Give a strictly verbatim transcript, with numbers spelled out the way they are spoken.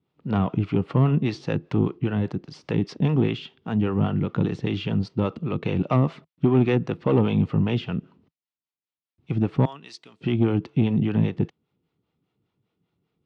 Now, if your phone is set to United States English and you run localizations.locale off, you will get the following information. If the phone is configured in United